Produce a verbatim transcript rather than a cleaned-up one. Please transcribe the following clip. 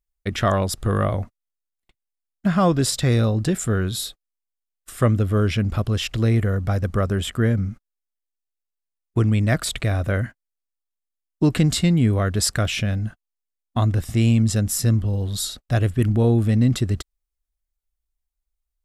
by Charles Perrault. How this tale differs from the version published later by the Brothers Grimm. When we next gather, we'll continue our discussion on the themes and symbols that have been woven into the